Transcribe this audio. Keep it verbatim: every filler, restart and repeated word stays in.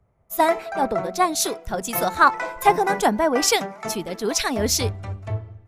三要懂得战术，投其所好，才可能转败为胜，取得主场优势。